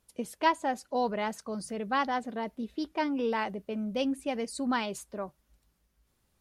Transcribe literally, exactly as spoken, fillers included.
Escasas obras conservadas ratifican la dependencia de su maestro.